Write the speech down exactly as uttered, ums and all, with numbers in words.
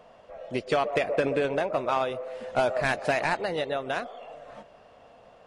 vì cho tẹt tân đường đáng cầm oi ở khát sai át này nhận nhầm đó